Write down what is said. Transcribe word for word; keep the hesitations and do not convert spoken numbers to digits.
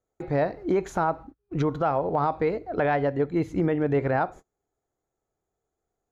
है एक साथ जुटता हो वहाँ पे लगाया जाता है, जो कि इस इमेज में देख रहे हैं आप।